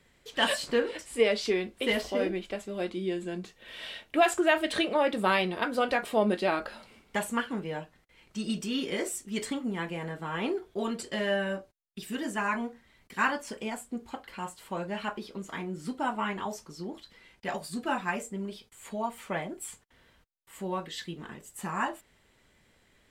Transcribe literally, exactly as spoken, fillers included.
Das stimmt. Sehr schön. Ich freue mich, dass wir heute hier sind. Du hast gesagt, wir trinken heute Wein am Sonntagvormittag. Das machen wir. Die Idee ist, wir trinken ja gerne Wein und äh, ich würde sagen, gerade zur ersten Podcast-Folge habe ich uns einen super Wein ausgesucht, der auch super heißt, nämlich Four Friends. Four geschrieben als Zahl.